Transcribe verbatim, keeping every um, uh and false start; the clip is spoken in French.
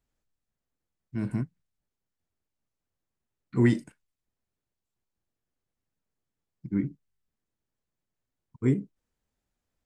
Mhm. Oui, oui, oui.